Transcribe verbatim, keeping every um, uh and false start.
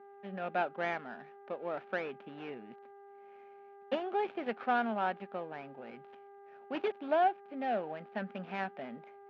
to know about grammar, but were afraid to use. English is a chronological language. We just love to know when something happened,